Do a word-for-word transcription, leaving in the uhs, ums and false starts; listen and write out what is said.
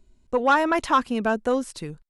But why am I talking about those two?